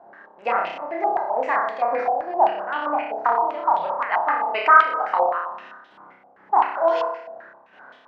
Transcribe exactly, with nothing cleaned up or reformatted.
อย่างเขาเป็นเจ้าของบริษัทเราไปเขาที่แบบหัวหน้าบอกเขาคือเจ้าของบริษัทแล้วใครไปกล้าอยู่กับเขาแบบโอ๊ย